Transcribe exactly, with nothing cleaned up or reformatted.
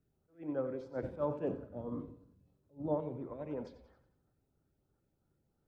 really noticed, and I felt it um, along with the audience,